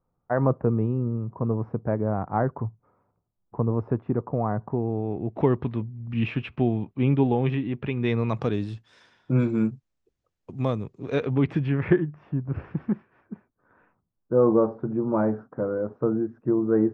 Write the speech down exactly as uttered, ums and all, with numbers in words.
Arma também, quando você pega arco, quando você atira com arco o corpo do bicho, tipo, indo longe e prendendo na parede. Uhum. Mano, é muito divertido. Eu gosto demais, cara. Essas skills aí